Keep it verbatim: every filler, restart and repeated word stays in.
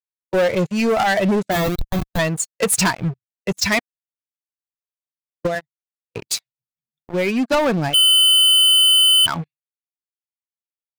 or if you are a new friend, friends, it's time. It's time for where are you going like now?